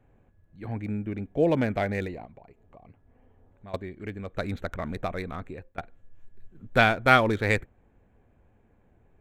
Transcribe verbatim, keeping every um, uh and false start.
johonkin tyylin kolmeen tai neljään paikkaan. Mä otin, yritin ottaa Instagram-tarinaakin, että tää, tää oli se hetki.